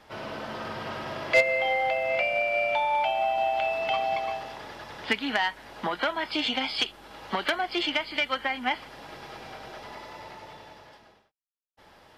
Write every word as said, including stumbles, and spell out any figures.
次は元町東、元町東でございます。